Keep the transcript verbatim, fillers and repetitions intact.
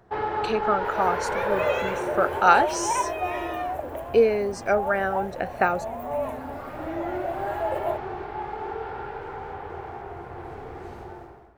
K-Con cost would be for us is around a thousand.